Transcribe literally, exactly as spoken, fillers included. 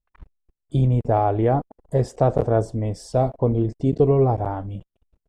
In Italia è stata trasmessa con il titolo Larami.